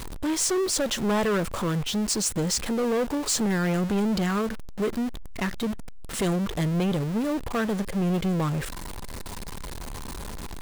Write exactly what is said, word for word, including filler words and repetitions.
By some such ladder of conscience as this can the local scenario be endowed, written, acted, filmed, and made a real part of the community life.